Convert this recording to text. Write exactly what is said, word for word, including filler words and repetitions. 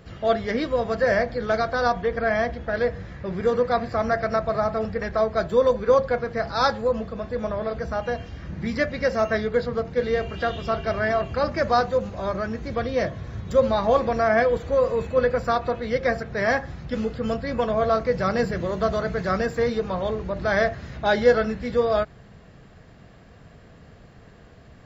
और यही वो वजह है कि लगातार आप देख रहे हैं कि पहले विरोधों का भी सामना करना पड़ रहा था उनके नेताओं का। जो लोग विरोध करते थे आज वो मुख्यमंत्री मनोहर लाल के साथ है, बीजेपी के साथ है, योगेश्वर दत्त के लिए प्रचार प्रसार कर रहे हैं। और कल के बाद जो रणनीति बनी है, जो माहौल बना है, उसको उसको लेकर साफ तौर पे ये कह सकते हैं कि मुख्यमंत्री मनोहर लाल के जाने से, बड़ौदा दौरे पे जाने से ये माहौल बदला है। ये रणनीति जो